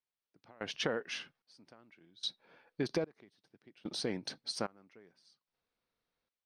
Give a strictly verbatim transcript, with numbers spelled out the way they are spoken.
The parish church, Saint Andrew's, is dedicated to the patron saint San Andreas.